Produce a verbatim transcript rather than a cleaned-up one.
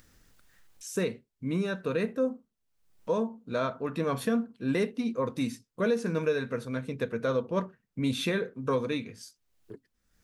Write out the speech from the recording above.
C. Mia Toretto. O la última opción, Leti Ortiz. ¿Cuál es el nombre del personaje interpretado por Michelle Rodríguez?